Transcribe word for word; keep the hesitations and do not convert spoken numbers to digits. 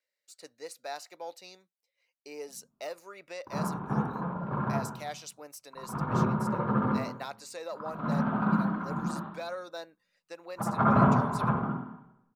to this basketball team is every bit as important as Cassius Winston is to Michigan State. And not to say that one that, you know, Livers is better than, than Winston, but in terms of